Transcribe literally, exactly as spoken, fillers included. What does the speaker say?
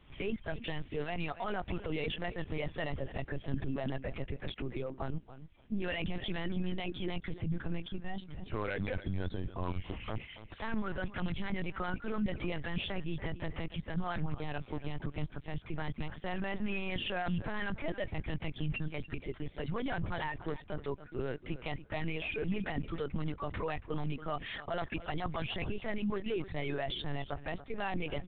Észak Pennsylvania alapítója és vezetője, szeretettel köszöntünk benneteket itt a stúdióban. Jó reggelt kívánni mindenkinek, köszönjük a meghívást. Jó reggelt, ügyelői hallgatókat. Számolgattam, hogy hányadik alkalom, de ti ebben segítettetek, hiszen harmadjára fogjátok ezt a fesztivált megszervezni, és uh, talán a kezdetekre tekintünk egy picit vissza, hogy hogyan találkoztatok uh, ti ketten, és miben tudott mondjuk a Pro Economica alapítvány abban segíteni, hogy létrejöhessen ez a fesztivál, még ezt